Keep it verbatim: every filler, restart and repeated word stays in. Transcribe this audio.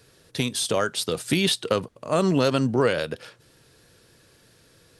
starts the Feast of Unleavened Bread.